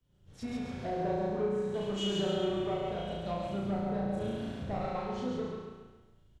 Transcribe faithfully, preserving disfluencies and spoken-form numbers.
ঠিক যখন তারা মানুষের